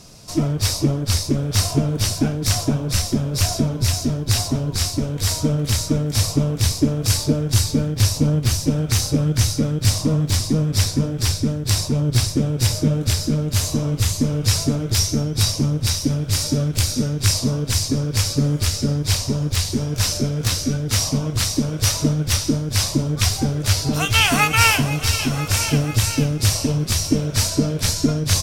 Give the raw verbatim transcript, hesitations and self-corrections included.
Hammer, hammer!